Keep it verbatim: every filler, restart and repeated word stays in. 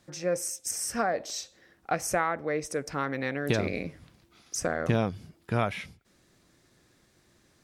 just such a sad waste of time and energy. Yeah. So, yeah, gosh.